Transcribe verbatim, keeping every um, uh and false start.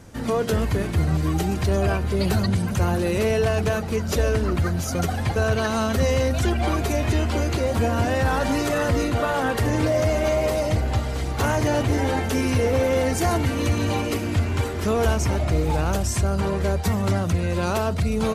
होठों पे उंगली चढ़ा के हम ताले लगा के चल गुमसुम तराने चुपके चुपके गाए आधी आधी बात ले आजा दिल की ये ज़मीं थोड़ा सा तेरा सा होगा थोड़ा मेरा भी हो